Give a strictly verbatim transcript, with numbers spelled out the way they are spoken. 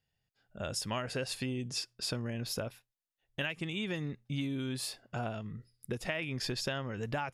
uh, some R S S feeds, some random stuff. And I can even use um, the tagging system or the